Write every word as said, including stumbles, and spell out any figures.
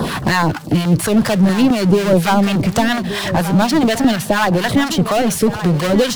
המצרים הקדמונים העבירו איבר מין קטן, אז מה שאני בעצם מנסה להגיד לכם, שכל העיסוק בגודל